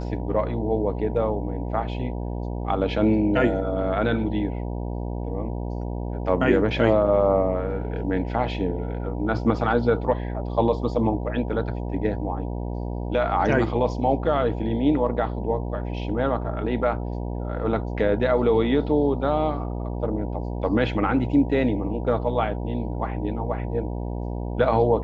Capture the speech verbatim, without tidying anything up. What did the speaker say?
يحسب برأيه وهو كده وما ينفعش علشان ايوه آه، انا المدير. تمام. طب يا ايوه باشا، ايوه ما ينفعش. الناس مثلا عايزه تروح تخلص مثلا موقعين ثلاثه في اتجاه معين، لا عايز ايوه اخلص موقع في اليمين وارجع اخد موقع في الشمال. ليه بقى؟ يقول لك ده اولويته ده اكتر من. طب, طب ماشي، ما انا عندي تيم تاني، ما انا ممكن اطلع اتنين، واحد هنا وواحد هنا. لا هو